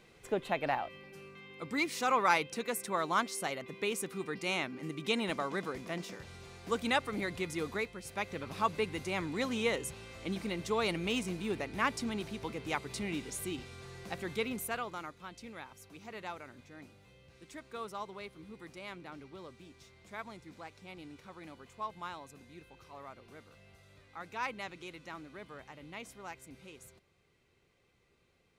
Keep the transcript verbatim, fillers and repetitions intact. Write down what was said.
Let's go check it out. A brief shuttle ride took us to our launch site at the base of Hoover Dam in the beginning of our river adventure. Looking up from here gives you a great perspective of how big the dam really is, and you can enjoy an amazing view that not too many people get the opportunity to see. After getting settled on our pontoon rafts, we headed out on our journey. The trip goes all the way from Hoover Dam down to Willow Beach, traveling through Black Canyon and covering over twelve miles of the beautiful Colorado River. Our guide navigated down the river at a nice, relaxing pace,